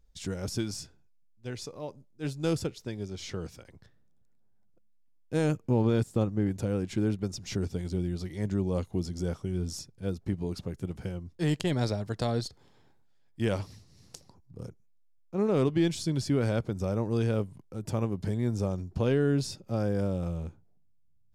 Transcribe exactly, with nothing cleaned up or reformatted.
stress is there's there's no such thing as a sure thing. Eh, well, that's not maybe entirely true. There's been some sure things over the years. Like Andrew Luck was exactly as as people expected of him. He came as advertised. Yeah, but I don't know. It'll be interesting to see what happens. I don't really have a ton of opinions on players. I uh,